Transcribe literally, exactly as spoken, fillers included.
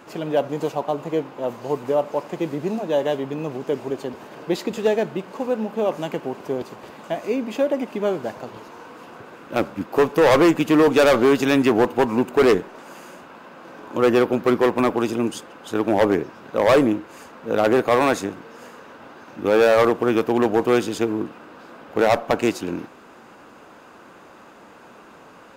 ছিলাম যে আপনি তো সকাল থেকে ভোট দেওয়ার পর থেকে বিভিন্ন জায়গায় বিভিন্ন বুথে ঘুরেছেন, বেশ কিছু জায়গায় বিক্ষোভের মুখেও আপনাকে পড়তে হয়েছে, এই বিষয়টাকে কীভাবে ব্যাখ্যা করছেন? বিক্ষোভ তো হবেই, কিছু লোক যারা ভেবেছিলেন যে ভোট ফোট লুট করে ওরা যেরকম পরিকল্পনা করেছিলাম সেরকম হবে, এটা হয়নি। এর আগের কারণ আছে, দু হাজার এগারো পরে যতগুলো ভোট হয়েছে সেগুলো করে হাত পাকিয়েছিলেন।